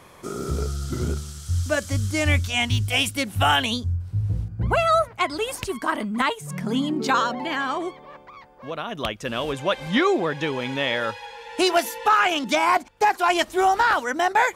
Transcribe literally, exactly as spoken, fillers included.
But the dinner candy tasted funny. Well, at least you've got a nice, clean job now. What I'd like to know is what you were doing there. He was spying, Dad. That's why you threw him out, remember?